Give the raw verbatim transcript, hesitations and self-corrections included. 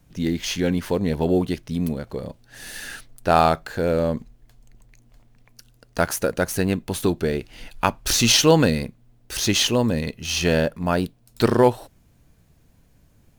té jejich šílené formě v obou těch týmů, jako jo, tak, tak, tak stejně postoupějí. A přišlo mi, přišlo mi, že mají trochu